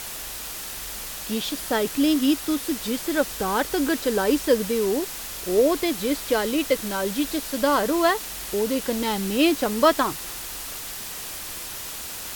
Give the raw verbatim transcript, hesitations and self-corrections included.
किश साइकलें गी तुस जिस रफ्तार तगर चलाई सकदे ओ ओह् ते जिस चाल्ली टैक्नालोजी च सुधार होआ ऐ, ओह्दे कन्नै में चंभत आं।